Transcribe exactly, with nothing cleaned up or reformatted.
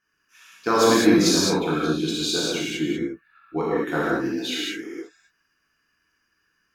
Tell us maybe in simple terms and just a sentence or two what your covered in this review.